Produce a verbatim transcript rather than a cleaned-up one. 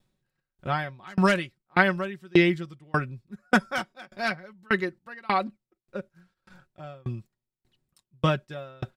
And I am I'm ready. I am ready for the age of the Dwarden. bring it, bring it on. um, but uh,